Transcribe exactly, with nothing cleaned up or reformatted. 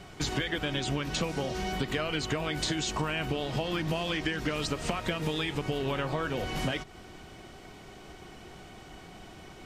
is bigger than his Wintobel. The goat is going to scramble. Holy moly, there goes the fuck unbelievable. What a hurdle. Make